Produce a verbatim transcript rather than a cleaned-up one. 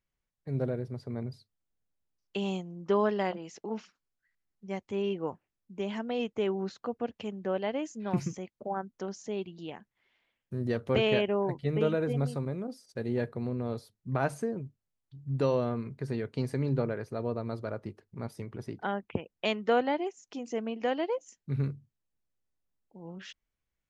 en dólares más o menos. En dólares, uf, ya te digo, déjame y te busco porque en dólares no sé cuánto sería, Ya, porque a- pero aquí en dólares veinte más o mil, menos sería como unos base, do, um, qué sé yo, quince mil dólares, la boda más baratita, más simplecita. ok, en dólares, quince mil dólares, Ujú. uf,